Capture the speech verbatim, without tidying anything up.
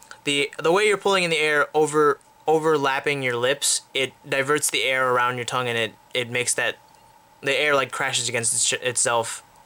the the way you're pulling in the air over overlapping your lips, it diverts the air around your tongue, and it it makes that the air like crashes against its, itself